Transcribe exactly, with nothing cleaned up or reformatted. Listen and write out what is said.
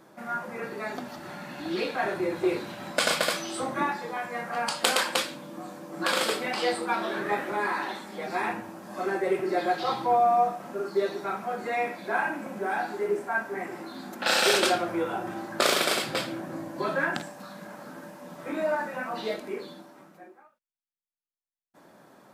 Ini pada Virgin suka dengan yang keras-keras, maksudnya dia suka bekerja keras, ya kan? Pernah jadi penjaga toko, terus dia tukang ojek, dan juga menjadi stuntman. Dia berapa film? Bonus, pilihlah dengan objektif.